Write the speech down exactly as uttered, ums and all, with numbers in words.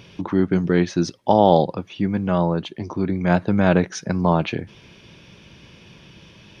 The group embraces all of human knowledge, including mathematics and logic.